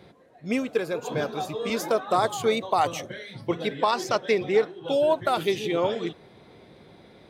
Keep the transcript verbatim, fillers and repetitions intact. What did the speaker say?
mil e trezentos metros de pista, taxiway e pátio, porque passa a atender toda a região